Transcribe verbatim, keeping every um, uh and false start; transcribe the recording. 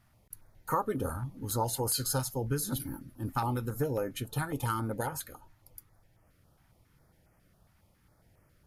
Carpenter was also a successful businessman and founded the village of Tarrytown, Nebraska.